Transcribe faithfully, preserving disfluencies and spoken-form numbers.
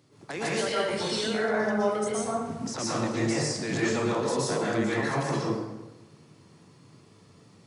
I used to like to hear and love this song. Some of it, yes, there's no doubt also. I'm very comfortable.